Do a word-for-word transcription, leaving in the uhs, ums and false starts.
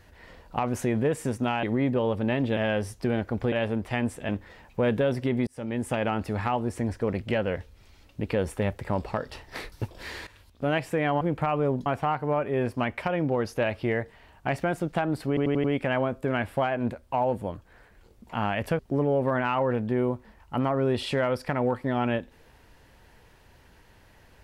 Obviously, this is not a rebuild of an engine as doing a complete as intense, and what it does give you some insight onto how these things go together, because they have to come apart. The next thing I want to probably want to talk about is my cutting board stack here. I spent some time this week, week and I went through and I flattened all of them. Uh, it took a little over an hour to do. I'm not really sure. I was kind of working on it